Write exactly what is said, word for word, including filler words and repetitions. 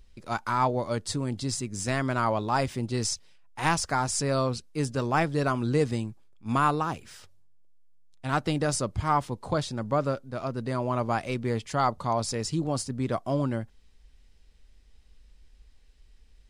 an hour or two and just examine our life and just ask ourselves, is the life that I'm living my life? And I think that's a powerful question. A brother the other day on one of our A B S Tribe calls says he wants to be the owner